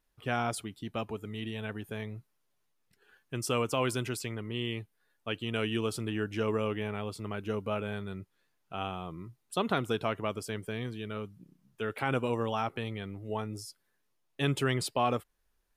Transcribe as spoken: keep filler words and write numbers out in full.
podcasts, we keep up with the media and everything. And so it's always interesting to me, like, you know, you listen to your Joe Rogan, I listen to my Joe Budden, and um, sometimes they talk about the same things, you know, they're kind of overlapping, and one's entering Spotify